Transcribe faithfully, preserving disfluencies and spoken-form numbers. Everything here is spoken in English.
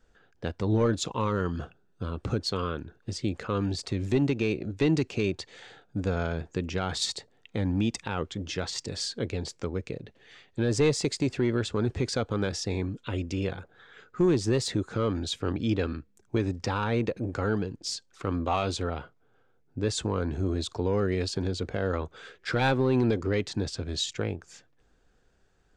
that the Lord's arm uh, puts on as he comes to vindicate vindicate the the just and mete out justice against the wicked. In Isaiah sixty-three, verse one, it picks up on that same idea. Who is this who comes from Edom with dyed garments from Basra? This one who is glorious in his apparel, traveling in the greatness of his strength.